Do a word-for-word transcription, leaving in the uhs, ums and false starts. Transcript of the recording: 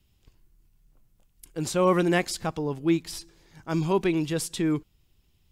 And so over the next couple of weeks, I'm hoping just to